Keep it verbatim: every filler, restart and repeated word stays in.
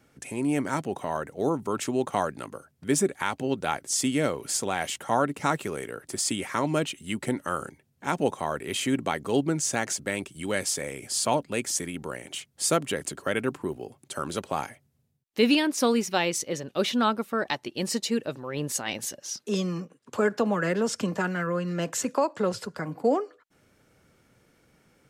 Titanium Apple Card or virtual card number. Visit apple.co slash card calculator to see how much you can earn. Apple Card issued by Goldman Sachs Bank U S A, Salt Lake City branch. Subject to credit approval. Terms apply. Vivian Solis-Weiss is an oceanographer at the Institute of Marine Sciences. In Puerto Morelos, Quintana Roo in Mexico, close to Cancun.